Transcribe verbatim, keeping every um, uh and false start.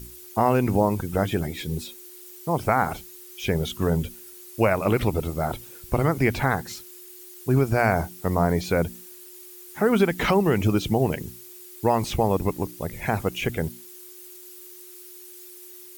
All-in-one congratulations. Not that, Seamus grinned. Well, a little bit of that, but I meant the attacks. We were there, Hermione said. Harry was in a coma until this morning. Ron swallowed what looked like half a chicken.